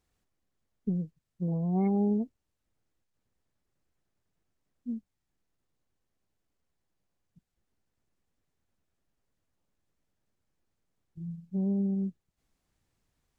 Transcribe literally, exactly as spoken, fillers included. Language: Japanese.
うんねえ。うん